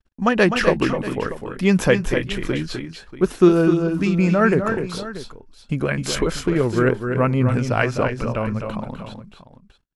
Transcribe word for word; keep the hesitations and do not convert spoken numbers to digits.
Might I trouble you for the inside page, please, with the leading articles? He glanced swiftly over it, running his eyes up and down the columns.